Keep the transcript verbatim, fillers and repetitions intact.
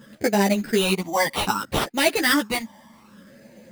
providing creative workshops. Mike and I have been